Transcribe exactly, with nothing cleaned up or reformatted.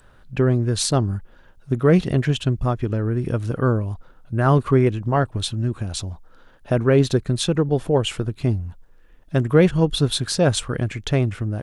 During this summer, the great interest and popularity of the Earl, now created Marquis of Newcastle, had raised a considerable force for the king, and great hopes of success were entertained from that